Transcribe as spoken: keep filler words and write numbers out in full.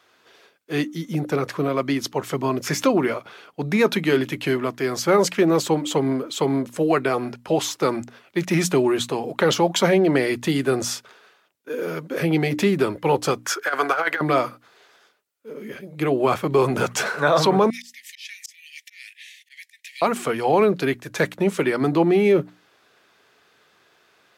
i internationella bilsportförbundets historia. Och det tycker jag är lite kul att det är en svensk kvinna som, som, som får den posten lite historiskt då, och kanske också hänger med i tidens eh, hänger med i tiden på något sätt. Även det här gamla eh, gråa förbundet ja. som man nästan får känslan av att jag vet inte varför, jag har inte riktigt täckning för det, men de är ju